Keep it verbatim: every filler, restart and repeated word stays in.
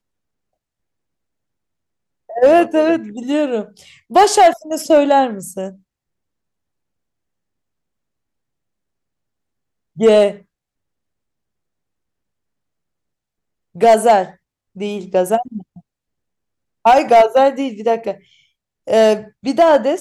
Evet evet biliyorum. Baş harfini söyler misin? G. Gazel. Değil gazel. Ay gazel değil bir dakika. Ee, bir daha de